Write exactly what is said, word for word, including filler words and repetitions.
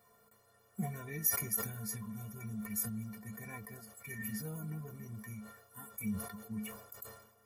Una vez que está asegurado el emplazamiento de Caracas, regresaba nuevamente a El Tocuyo.